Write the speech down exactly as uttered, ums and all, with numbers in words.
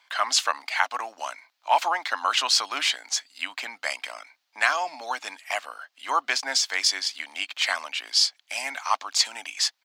comes from Capital One, offering commercial solutions you can bank on. Now more than ever, your business faces unique challenges and opportunities.